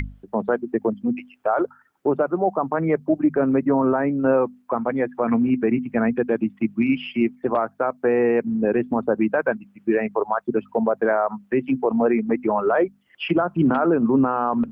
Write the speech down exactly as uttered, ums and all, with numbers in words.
responsabil de conținut digital. O să avem o campanie publică în mediul online, campania se va numi Verifică înainte de a distribui și se va axa pe responsabilitatea în distribuirea informațiilor și combaterea dezinformării în mediul online. Și la final, în luna